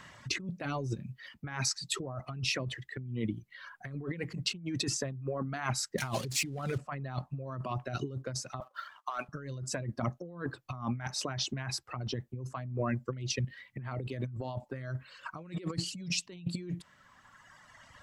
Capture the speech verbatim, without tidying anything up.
two thousand masks to our unsheltered community. And we're going to continue to send more masks out. If you want to find out more about that, look us up on ariel at sedec dot org um, slash mask project. You'll find more information and how to get involved there. I want to give a huge thank you